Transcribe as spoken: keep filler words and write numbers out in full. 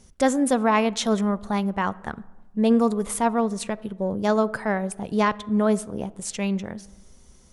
Dozens of ragged children were playing about them, mingled with several disreputable yellow curs that yapped noisily at the strangers.